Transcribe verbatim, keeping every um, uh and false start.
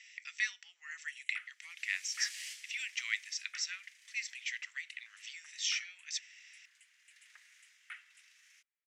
Available wherever you get your podcasts. If you enjoyed this episode, please make sure to rate and review this show as a